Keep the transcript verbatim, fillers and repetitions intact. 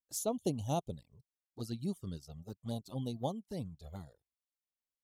Something happening was a euphemism that meant only one thing to her.